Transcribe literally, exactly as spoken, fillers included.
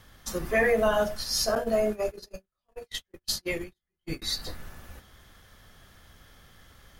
The very last Sunday Magazine comic strip series produced.